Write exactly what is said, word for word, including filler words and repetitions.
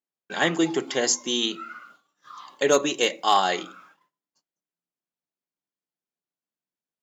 I'm going to test the Adobe A I